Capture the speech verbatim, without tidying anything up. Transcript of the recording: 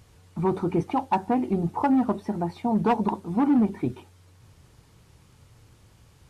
Votre question appelle une première observation d'ordre volumétrique.